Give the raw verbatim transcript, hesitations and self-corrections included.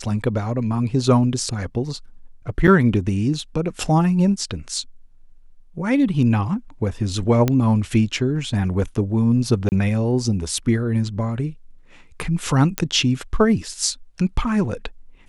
slink about among his own disciples, appearing to these but at flying instants. Why did he not, with his well-known features and with the wounds of the nails and the spear in his body, confront the chief priests and Pilate,